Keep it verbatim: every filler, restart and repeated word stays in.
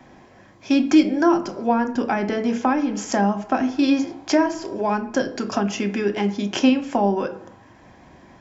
He did not want to identify himself, but he just wanted to contribute and he came forward.